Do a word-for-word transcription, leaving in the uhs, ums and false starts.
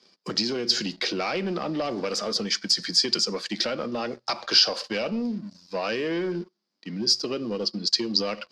Und die soll jetzt für die kleinen Anlagen, wobei das alles noch nicht spezifiziert ist, aber für die kleinen Anlagen abgeschafft werden, weil die Ministerin, weil das Ministerium sagt,